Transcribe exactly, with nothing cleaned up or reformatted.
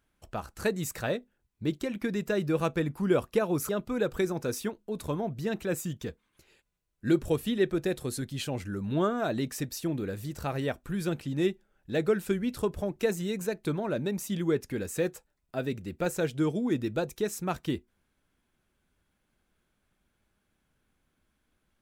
Par très discret, mais quelques détails de rappel couleur carrosserie un peu la présentation autrement bien classique. Le profil est peut-être ce qui change le moins, à l'exception de la vitre arrière plus inclinée. La Golf huit reprend quasi exactement la même silhouette que la sept, avec des passages de roues et des bas de caisse marqués.